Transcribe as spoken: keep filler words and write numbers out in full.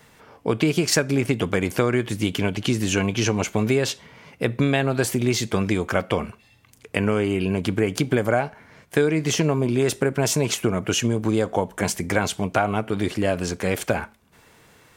ότι έχει εξαντληθεί το περιθώριο της διακοινωτικής διζωνικής ομοσπονδίας επιμένοντας στη λύση των δύο κρατών. Ενώ η ελληνοκυπριακή πλευρά θεωρεί ότι οι συνομιλίες πρέπει να συνεχιστούν από το σημείο που διακόπηκαν στην Γκραντ Μοντάνα το δύο χιλιάδες δεκαεπτά.